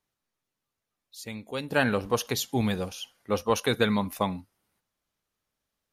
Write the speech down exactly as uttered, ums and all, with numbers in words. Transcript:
Se encuentra en los bosques húmedos, los bosques del monzón.